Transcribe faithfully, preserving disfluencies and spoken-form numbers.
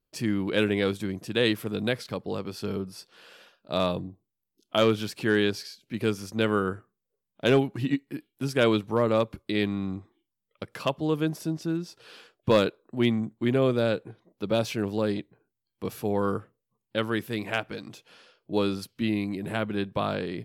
to editing I was doing today for the next couple episodes, um, I was just curious because it's never, I know he, this guy was brought up in a couple of instances, but we we know that the Bastion of Light, before everything happened, was being inhabited by